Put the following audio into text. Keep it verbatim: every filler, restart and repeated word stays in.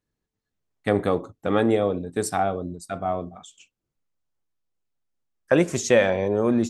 كام كوكب؟ تمانية ولا تسعة ولا سبعة ولا عشرة؟ خليك في الشائع يعني، قول لي